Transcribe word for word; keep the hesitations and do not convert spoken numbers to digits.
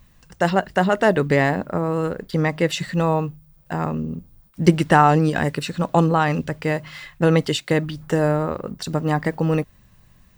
v tahle, v tahleté době, tím, jak je všechno um, digitální a jak je všechno online, tak je velmi těžké být uh, třeba v nějaké komunikaci